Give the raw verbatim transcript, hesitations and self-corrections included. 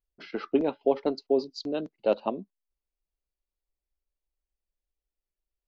Springer-Vorstandsvorsitzenden Peter Tamm.